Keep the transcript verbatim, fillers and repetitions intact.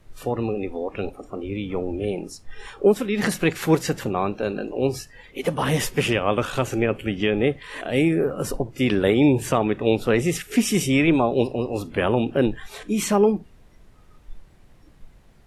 vorming en die wording van, van hierdie jong mens. Ons wil hierdie gesprek voortsit vanaand en, en ons het 'n baie spesiale gas in die ateljee, nee. Hy is op die lyn saam met ons, so hy is fisies hierdie, maar ons, ons, ons bel hom in. Hy sal hom